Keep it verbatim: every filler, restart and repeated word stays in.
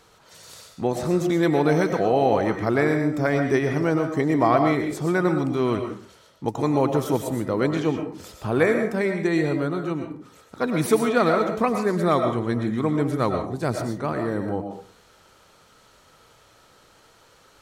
뭐 상술이네 뭐네 해도 이 발렌타인데이 하면은 괜히 마음이 설레는 분들 뭐 그건 뭐 어쩔 수 없습니다. 왠지 좀 발렌타인데이 하면은 좀 약간 좀 있어 보이지 않아요? 좀 프랑스 냄새 나고 좀 왠지 유럽 냄새 나고 그렇지 않습니까? 예, 뭐